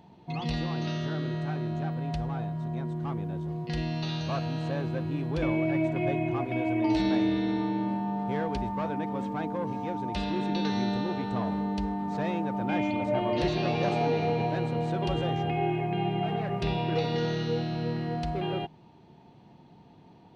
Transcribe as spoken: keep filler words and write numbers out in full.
Trump joined the German-Italian-Japanese alliance against communism, but he says that he will extirpate communism in Spain. Here with his brother Nicholas Franco, he gives an exclusive interview to Movietone, saying that the nationalists have a mission of destiny in defense of civilization.